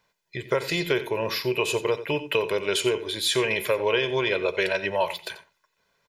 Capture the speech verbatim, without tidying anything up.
Il partito è conosciuto soprattutto per le sue posizioni favorevoli alla pena di morte.